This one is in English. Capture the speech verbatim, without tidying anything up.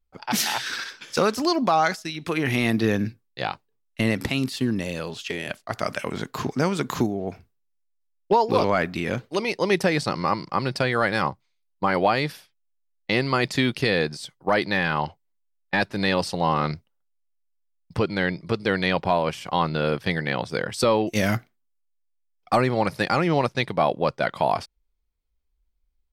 So it's a little box that you put your hand in. Yeah. And it paints your nails, Jeff. I thought that was a cool, that was a cool well, little look, idea. Let me, let me tell you something. I'm, I'm going to tell you right now. My wife and my two kids right now at the nail salon putting their, putting their nail polish on the fingernails there. So yeah, I don't even want to think, I don't even want to think about what that costs.